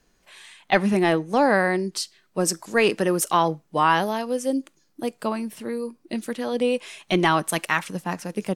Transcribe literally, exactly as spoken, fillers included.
everything I learned was great, but it was all while I was in like going through infertility. And now it's like after the fact. So I think I